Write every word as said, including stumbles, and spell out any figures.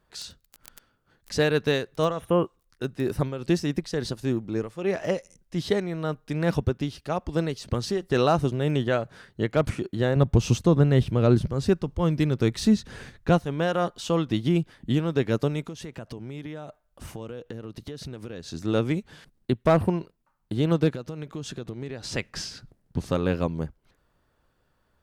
Ξέρετε, τώρα αυτό θα με ρωτήσετε γιατί ξέρεις αυτή την πληροφορία. Ε, τυχαίνει να την έχω πετύχει κάπου, δεν έχει σημασία και λάθος να είναι για, για, κάποιο, για ένα ποσοστό, δεν έχει μεγάλη σημασία. Το point είναι το εξής: κάθε μέρα σε όλη τη γη γίνονται εκατόν είκοσι εκατομμύρια φορέ, ερωτικές συνευρέσεις. Δηλαδή υπάρχουν, γίνονται εκατόν είκοσι εκατομμύρια σεξ που θα λέγαμε.